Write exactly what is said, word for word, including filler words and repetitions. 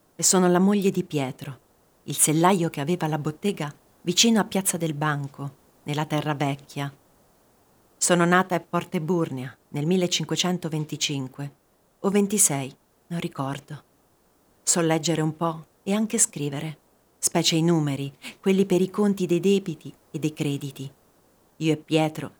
e sono la moglie di Pietro, il sellaio che aveva la bottega vicino a Piazza del Banco, nella Terra Vecchia. Sono nata a Porteburnia nel millecinquecentoventicinque o ventisei, non ricordo. So leggere un po' e anche scrivere, specie i numeri, quelli per i conti dei debiti e dei crediti. Io e Pietro